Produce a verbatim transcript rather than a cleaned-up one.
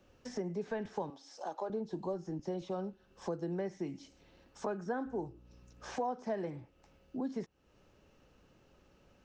in different forms according to God's intention for the message. For example, foretelling, which is